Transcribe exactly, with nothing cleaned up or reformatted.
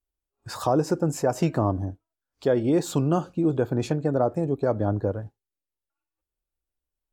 خالصتاً سیاسی کام ہیں، کیا یہ سنہ کی اس ڈیفینیشن کے اندر آتے ہیں جو کہ آپ بیان کر رہے ہیں؟